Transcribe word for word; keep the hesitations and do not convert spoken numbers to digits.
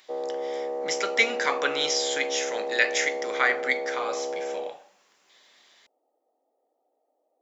Mister Ting companies switched from electric to hybrid cars before.